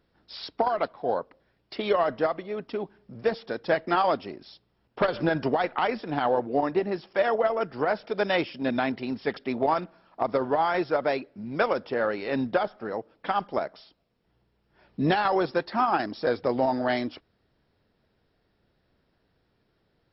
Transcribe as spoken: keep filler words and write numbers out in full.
SpartaCorp, T R W to Vista Technologies. President Dwight Eisenhower warned in his farewell address to the nation in nineteen sixty-one of the rise of a military-industrial complex. Now is the time, says the long-range